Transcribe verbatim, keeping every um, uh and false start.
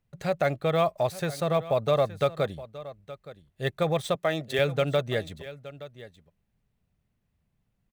ତଥା ତାଙ୍କର ଅଶେଶର ପଦ ରଦ୍ଦ କରି ଏକ ବର୍ଷ ପାଇଁ ଜେଲ୍ ଦଣ୍ଡ ଦିଆଯିବ ।